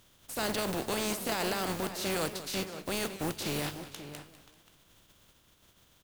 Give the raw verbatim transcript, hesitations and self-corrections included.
Obasanjo bụ onye isi ala mbụ chịrị ọchịchị onye kwuo uche ya.